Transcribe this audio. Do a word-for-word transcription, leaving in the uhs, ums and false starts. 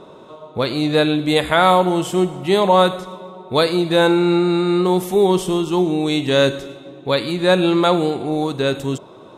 وإذا البحار سجرت وإذا النفوس زوجت وإذا الموءودة